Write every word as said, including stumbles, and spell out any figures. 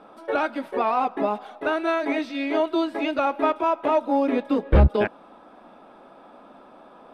Pra que fapa, tá na região do Zinga, papapá, o guri do Catô.